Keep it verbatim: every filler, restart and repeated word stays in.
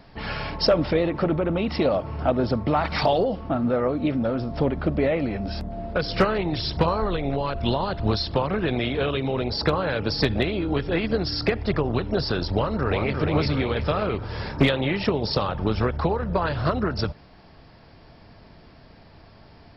Some feared it could have been a meteor, others a black hole, and there are even those that thought it could be aliens. A strange spiralling white light was spotted in the early morning sky over Sydney, with even sceptical witnesses wondering, wondering if it was a U F O. The unusual sight was recorded by hundreds of